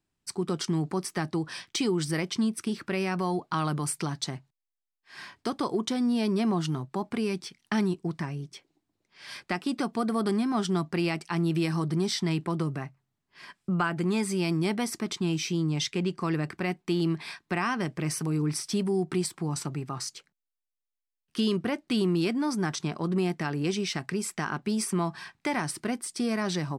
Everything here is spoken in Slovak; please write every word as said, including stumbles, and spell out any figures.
skutočnú podstatu, či už z rečníckych prejavov alebo z tlače. Toto učenie nemožno poprieť ani utajiť. Takýto podvod nemožno prijať ani v jeho dnešnej podobe. Ba dnes je nebezpečnejší než kedykoľvek predtým práve pre svoju lstivú prispôsobivosť. Kým predtým jednoznačne odmietal Ježiša Krista a písmo, teraz predstiera, že ho